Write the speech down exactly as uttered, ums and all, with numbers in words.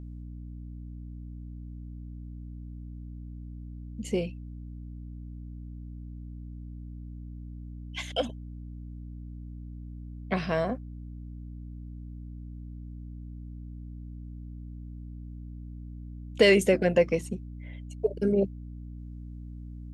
Sí. Ajá. Te diste cuenta que sí. Sí, yo también.